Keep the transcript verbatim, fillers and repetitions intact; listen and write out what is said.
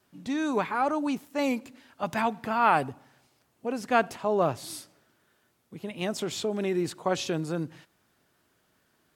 do? How do we think about God? What does God tell us? We can answer so many of these questions, and